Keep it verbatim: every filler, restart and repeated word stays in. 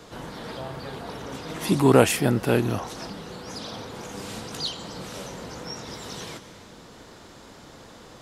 Figura świętego.